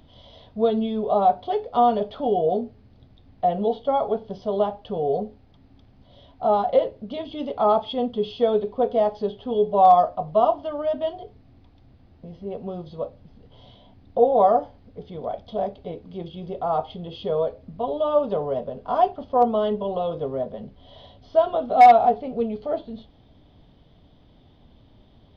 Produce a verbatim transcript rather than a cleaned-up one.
When you uh, click on a tool, and we'll start with the Select tool, uh, it gives you the option to show the Quick Access toolbar above the ribbon. You see it moves, what, or if you right click, it gives you the option to show it below the ribbon. I prefer mine below the ribbon. Some of, uh, I think when you first